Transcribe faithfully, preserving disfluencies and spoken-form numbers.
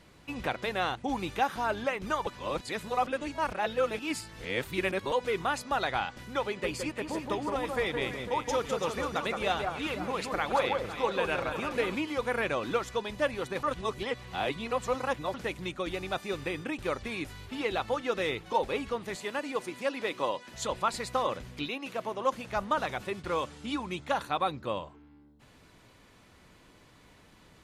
In Carpena, Unicaja, Lenovo, Coches Morable do Ibarra, Leoleguís, Efirene Tope más Málaga, noventa y siete punto uno F M, ochocientos ochenta y dos de onda media y en nuestra web, con la narración de Emilio Guerrero, los comentarios de Flor Nogle, Aguinosol Ragnar, técnico y animación de Enrique Ortiz y el apoyo de Covey Concesionario Oficial Ibeco, Sofás Store, Clínica Podológica Málaga Centro y Unicaja Banco.